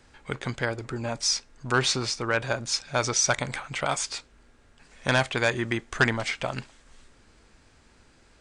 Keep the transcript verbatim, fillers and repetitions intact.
would compare the brunettes versus the redheads as a second contrast. And after that, you'd be pretty much done.